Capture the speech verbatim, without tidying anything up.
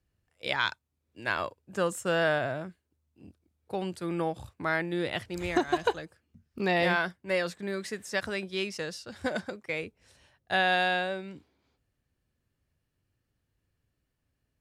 Ja, nou, dat uh, kon toen nog, maar nu echt niet meer eigenlijk. Nee. Ja, nee, als ik nu ook zit te zeggen, denk ik, Jezus. Oké. Okay. Um,